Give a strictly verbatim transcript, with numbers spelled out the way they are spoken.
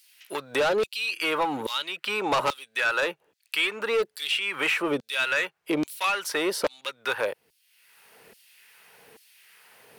उद्यानिकी एवं वानिकी महाविद्यालय केंद्रीय कृषि विश्वविद्यालय इम्फाल से संबद्ध है।